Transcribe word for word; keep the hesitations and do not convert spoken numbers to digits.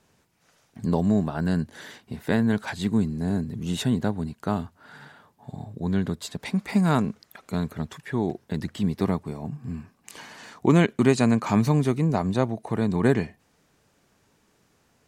너무 많은 팬을 가지고 있는 뮤지션이다 보니까 어, 오늘도 진짜 팽팽한 약간 그런 투표의 느낌이더라고요. 음. 오늘 의뢰자는 감성적인 남자 보컬의 노래를